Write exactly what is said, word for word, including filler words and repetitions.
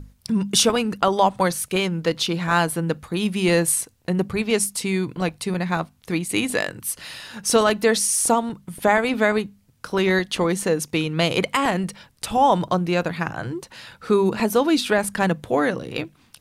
showing a lot more skin that she has in the previous in the previous two like two and a half three seasons. So like there's some very very clear choices being made. And Tom, on the other hand, who has always dressed kind of poorly,